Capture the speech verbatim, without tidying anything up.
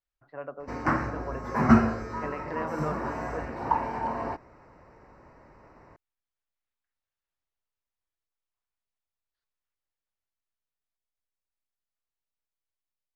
ছেলেটা তো পড়েছে, খেলে খেলে হলো